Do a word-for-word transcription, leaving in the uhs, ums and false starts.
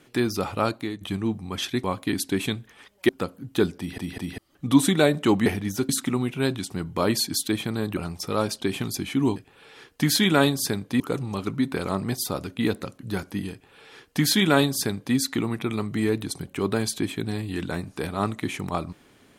زہرا کے جنوب مشرق واقع اسٹیشن کے تک چلتی ہے۔ دوسری لائن چوبیس کلومیٹر ہے جس میں بائیس اسٹیشن ہیں جو ہنگسرا اسٹیشن سے شروع ہو گئے۔ تیسری لائن سینتیس کر مغربی تہران میں صادقیہ تک جاتی ہے۔ تیسری لائن سینتیس کلومیٹر لمبی ہے جس میں چودہ اسٹیشن ہیں۔ یہ لائن تہران کے شمال